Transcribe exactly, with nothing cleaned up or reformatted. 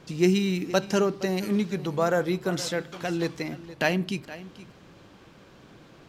यही पत्थर होते हैं, इन्हीं की दोबारा रिकंस्ट्रक्ट कर लेते हैं। टाइम की